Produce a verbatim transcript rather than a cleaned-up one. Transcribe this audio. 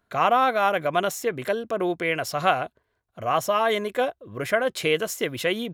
कारागारगमनस्य विकल्परूपेण सः रासायनिकवृषणछेदस्य विषयी